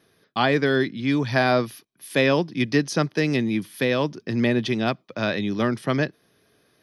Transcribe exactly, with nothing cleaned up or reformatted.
Either you have failed, you did something and you failed in managing up uh, and you learned from it,